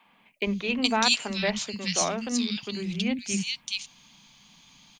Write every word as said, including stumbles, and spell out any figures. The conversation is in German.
In Gegenwart von wässrigen Säuren hydrolysiert die